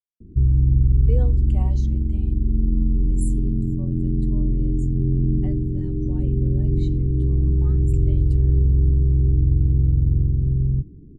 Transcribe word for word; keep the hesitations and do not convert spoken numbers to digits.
Build cash, retain the seat for the Tories at the by-election two months later.